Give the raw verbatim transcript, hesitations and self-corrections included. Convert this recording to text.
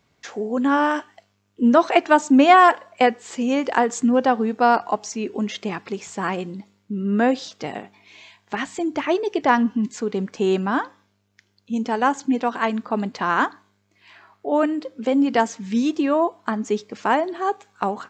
Tona noch etwas mehr erzählt als nur darüber, ob sie unsterblich sein möchte. Was sind deine Gedanken zu dem Thema? Hinterlass mir doch einen Kommentar. Und wenn dir das Video an sich gefallen hat, auch